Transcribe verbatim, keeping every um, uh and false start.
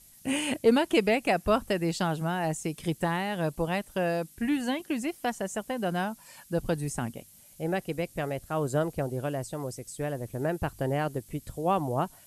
Emma Québec apporte des changements à ses critères pour être plus inclusif face à certains donneurs de produits sanguins. Emma Québec permettra aux hommes qui ont des relations homosexuelles avec le même partenaire depuis trois mois